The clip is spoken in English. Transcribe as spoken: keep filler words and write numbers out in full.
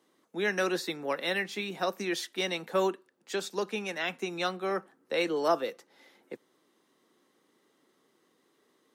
We are noticing more energy, healthier skin and coat, just looking and acting younger. They love it.